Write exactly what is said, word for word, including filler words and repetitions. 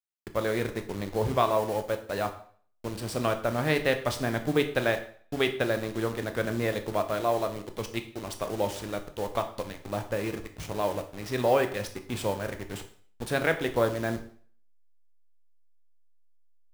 paljon irti, kun niin kuin on hyvä lauluopettaja, kun se sanoi, että no hei, teepäs näin ja kuvittele, kuvittele niin kuin jonkinnäköinen mielikuva tai laula niin kuin tuosta ikkunasta ulos sillä, että tuo katto niin kuin lähtee irti, kun sä laulat, niin sillä on oikeasti iso merkitys. Mutta sen replikoiminen